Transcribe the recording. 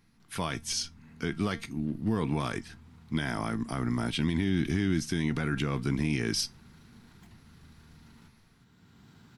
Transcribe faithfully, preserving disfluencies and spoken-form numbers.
fights, uh, like worldwide now, I, I would imagine. I mean, who who is doing a better job than he is?